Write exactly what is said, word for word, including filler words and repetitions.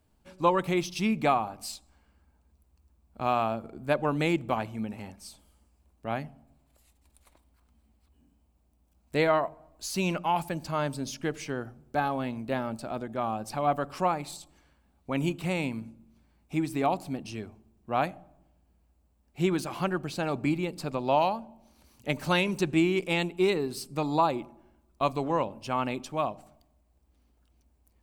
lowercase g gods uh, that were made by human hands, right? They are seen oftentimes in Scripture bowing down to other gods. However, Christ, when he came, he was the ultimate Jew, right? He was one hundred percent obedient to the law and claimed to be and is the light of the world, John eight twelve.